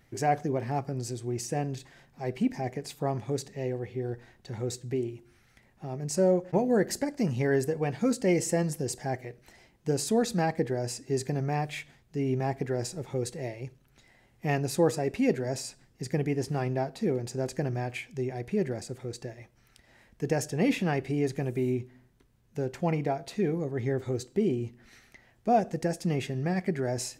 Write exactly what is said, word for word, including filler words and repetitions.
Exactly what happens is we send I P packets from host A over here to host B. Um, and so what we're expecting here is that when host A sends this packet, the source M A C address is going to match the M A C address of host A, and the source I P address is going to be this nine dot two, and so that's going to match the I P address of host A. The destination I P is going to be the twenty dot two over here of host B, but the destination M A C address